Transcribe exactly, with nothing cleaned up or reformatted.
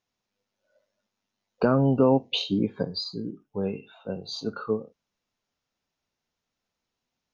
刚沟皮粉虱为粉虱科